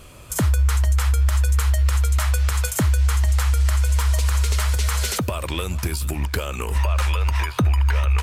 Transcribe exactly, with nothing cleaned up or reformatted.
Parlantes Vulcano. Parlantes Vulcano.